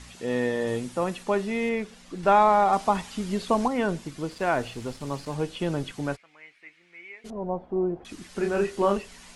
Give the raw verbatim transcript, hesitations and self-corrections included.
É, então a gente pode dar a partir disso amanhã. O que, que você acha dessa nossa rotina? A gente começa amanhã às seis e meia, os nossos os primeiros planos.